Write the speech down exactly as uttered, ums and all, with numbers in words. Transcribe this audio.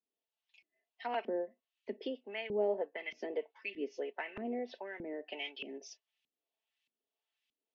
However, the peak may well have been ascended previously by miners or American Indians.